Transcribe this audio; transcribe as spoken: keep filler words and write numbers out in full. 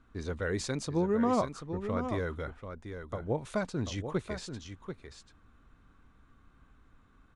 Is a very sensible remark, very sensible replied, remark the ogre. replied the ogre. But what fattens but you what quickest? Fattens you quickest?